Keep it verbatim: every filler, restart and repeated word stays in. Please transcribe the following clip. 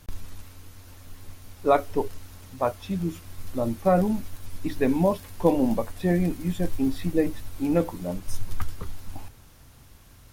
Lactobacillus plantarum is the most common bacterium used in silage inoculants.